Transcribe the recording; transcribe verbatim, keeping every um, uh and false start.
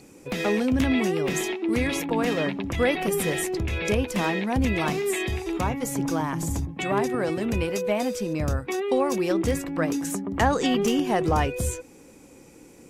aluminum wheels, rear spoiler, brake assist, daytime running lights, privacy glass, driver illuminated vanity mirror, four-wheel disc brakes, L E D headlights.